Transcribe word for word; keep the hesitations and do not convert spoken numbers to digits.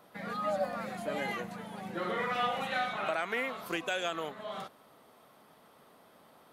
Excelente. Para mí, Freestyle ganó.